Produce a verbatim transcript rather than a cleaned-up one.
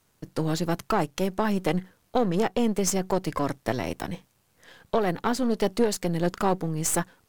Ne tuhosivat kaikkein pahiten omia entisiä kotikortteleitani. Olen asunut ja työskennellyt kaupungissa